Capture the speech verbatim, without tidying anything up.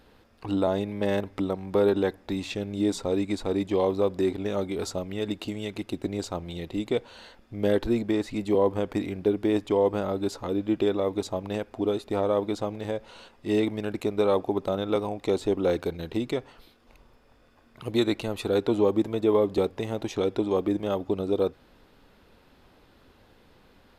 Lineman, plumber, electrician, ये सारी की सारी जॉब्स आप देख लें, आगे असामियाँ लिखी हुई हैं कि कितनी असामी है, ठीक है। मैट्रिक बेस की जॉब है, फिर इंटर बेस जॉब है, आगे सारी डिटेल आपके सामने है, पूरा इश्तिहार आपके सामने है। एक मिनट के अंदर आपको बताने लगा हूँ कैसे अप्लाई करना है, ठीक है। अब ये देखें, आप शराइत व ज़वाबित में जब आप जाते हैं तो शराइत व ज़वाबित में आपको नज़र आता